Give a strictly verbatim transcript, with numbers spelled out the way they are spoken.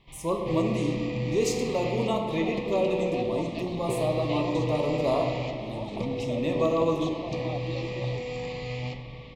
ಸ್ವಲ್ಪ ಮಂದಿ ಎಷ್ಟು ಲಘುನ ಕ್ರೆಡಿಟ್ ಕಾರ್ಡ್ನಿಂದ ಮೈ ತುಂಬ ಸಾಲ ಮಾಡ್ಕೋತಾರಂದ್ರೆ ನಂಬಿಕೆನೇ ಬರೋದು.